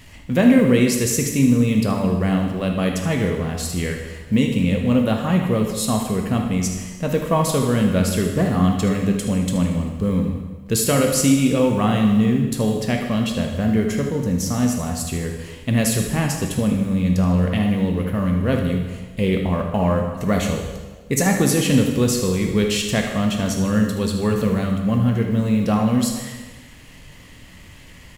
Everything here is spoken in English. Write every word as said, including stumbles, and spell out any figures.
Vendor raised the sixty million dollars round led by Tiger last year, making it one of the high-growth software companies that the crossover investor bet on during the twenty twenty-one boom. The startup C E O Ryan New told TechCrunch that Vendor tripled in size last year and has surpassed the twenty million dollars annual recurring revenue A R R threshold. Its acquisition of Blissfully, which TechCrunch has learned was worth around one hundred million dollars,